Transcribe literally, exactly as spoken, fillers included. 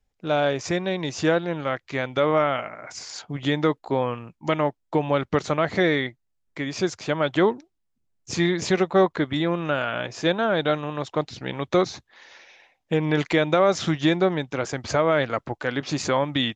La escena inicial en la que andabas huyendo con, bueno, como el personaje que dices que se llama Joe, sí, sí recuerdo que vi una escena, eran unos cuantos minutos, en el que andabas huyendo mientras empezaba el apocalipsis zombie